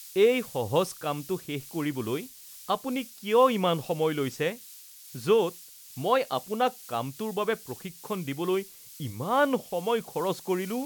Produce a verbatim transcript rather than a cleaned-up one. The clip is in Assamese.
এই সহজ কামটো শেষ কৰিবলৈ আপুনি কিয় ইমান সময় লৈছে, য'ত মই আপোনাক কামটোৰ বাবে প্ৰশিক্ষণ দিবলৈ ইমান সময় খৰচ কৰিলোঁ?